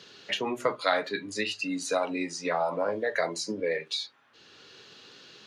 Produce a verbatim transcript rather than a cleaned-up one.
verbreiteten sich die Salesianer in der ganzen Welt.